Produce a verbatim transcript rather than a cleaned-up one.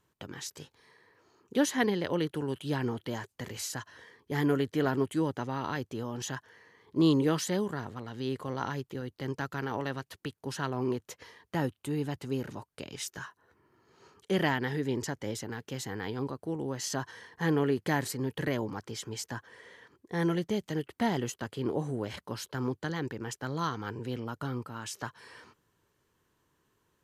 välittömästi. Jos hänelle oli tullut jano teatterissa ja hän oli tilannut juotavaa aitioonsa, niin jo seuraavalla viikolla aitioiden takana olevat pikkusalongit täyttyivät virvokkeista. Eräänä hyvin sateisena kesänä, jonka kuluessa hän oli kärsinyt reumatismista, hän oli teettänyt päällystakin ohuehkosta, mutta lämpimästä laaman villakankaasta,